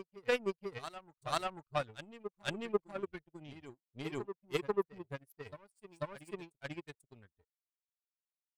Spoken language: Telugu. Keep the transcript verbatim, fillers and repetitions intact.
చాలా చాలా ముఖాలు అన్ని అన్ని ముఖాలు పెట్టుకుని మీరు మీరు ఏకముఖిని ధరిస్తే సమస్యని సమస్యని అడిగి తెచ్చుకున్నట్టే.